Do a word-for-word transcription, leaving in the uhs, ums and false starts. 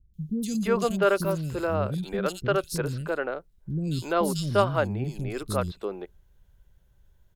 ఉద్యోగం దరఖాస్తుల నిరంతర తిరస్కరణ నా ఉత్సాహాన్ని నీరుకార్చుతోంది.